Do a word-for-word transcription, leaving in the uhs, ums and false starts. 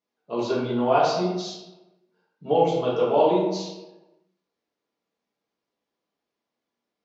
els aminoàcids, molts metabòlits